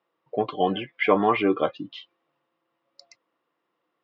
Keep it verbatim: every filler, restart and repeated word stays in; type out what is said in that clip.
Compte rendu purement géographique.